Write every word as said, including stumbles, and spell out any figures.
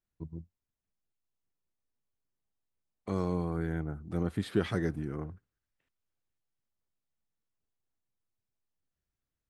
مهم. اه يانا ده ما فيش فيه حاجة دي اه.